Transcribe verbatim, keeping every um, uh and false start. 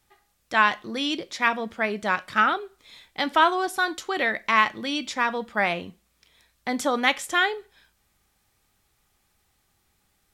dot lead travel pray dot com and follow us on Twitter at lead travel pray. Until next time,